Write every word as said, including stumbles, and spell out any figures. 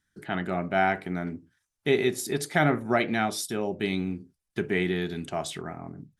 kind of gone back, and then it, it's it's kind of right now still being debated and tossed around. And